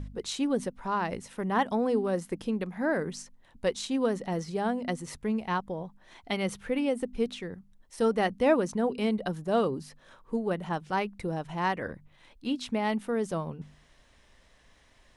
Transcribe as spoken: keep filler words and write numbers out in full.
But she was surprised, for not only was the kingdom hers, but she was as young as a spring apple and as pretty as a pitcher, so that there was no end of those who would have liked to have had her, each man for his own.